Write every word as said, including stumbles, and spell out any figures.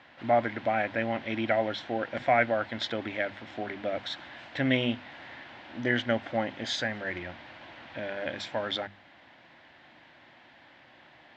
bothered to buy it. They want eighty dollars for it. A five R can still be had for forty bucks. To me, there's no point. It's the same radio, uh, as far as I